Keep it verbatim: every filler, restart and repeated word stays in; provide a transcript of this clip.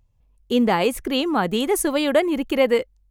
இந்த ஐஸ்கிரீம் அதீத சுவையுடன் இருக்கிறது